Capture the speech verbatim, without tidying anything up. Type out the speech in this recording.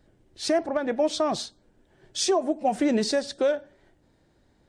C'est un problème de bon sens. Si on vous confie, ne serait-ce que